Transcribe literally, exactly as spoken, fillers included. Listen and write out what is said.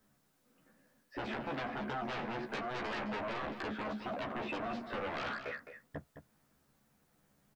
C'est surtout dans ce paysage espagnol et moderne que son style impressionniste se remarque.